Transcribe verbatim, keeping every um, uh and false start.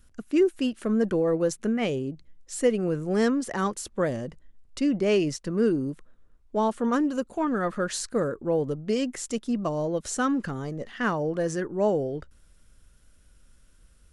A few feet from the door was the maid, sitting with limbs outspread, too dazed to move, while from under the corner of her skirt rolled a big sticky ball of some kind that howled as it rolled.